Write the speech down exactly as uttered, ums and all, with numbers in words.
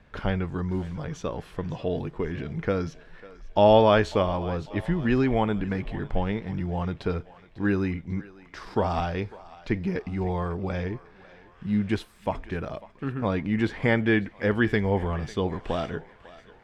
kind of removed myself from the whole equation, because all I saw was, if you really wanted to make your point and you wanted to really m- try to get your way, you just fucked it up. Mm-hmm. Like, you just handed everything over on a silver platter.